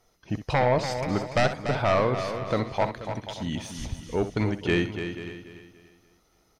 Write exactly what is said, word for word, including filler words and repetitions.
He paused, looked back at the house, then pocketed the keys, opened the gate.